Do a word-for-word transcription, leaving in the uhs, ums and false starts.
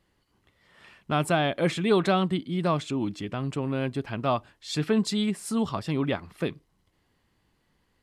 那在二十六章第一到十五节当中呢，就谈到十分之一似乎好像有两份。